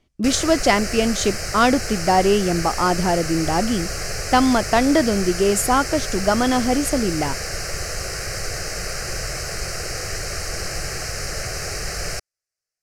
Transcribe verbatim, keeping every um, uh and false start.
ವಿಶ್ವ ಚಾಂಪಿಯನ್‌ಶಿಪ್ ಆಡುತ್ತಿದ್ದಾರೆ ಎಂಬ ಆಧಾರದಿಂದಾಗಿ ತಮ್ಮ ತಂಡದೊಂದಿಗೆ ಸಾಕಷ್ಟು ಗಮನ ಹರಿಸಲಿಲ್ಲ.